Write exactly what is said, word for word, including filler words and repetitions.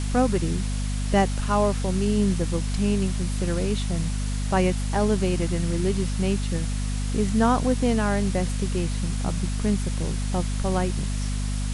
Probity, that powerful means of obtaining consideration by its elevated and religious nature, is not within our investigation of the principles of politeness.